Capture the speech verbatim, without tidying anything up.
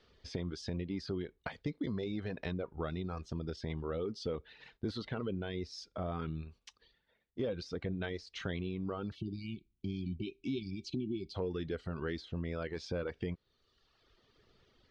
same vicinity. So we, I think we may even end up running on some of the same roads. So this was kind of a nice, um, yeah, just like a nice training run for me. Um, but yeah, it's going to be a totally different race for me. Like I said, I think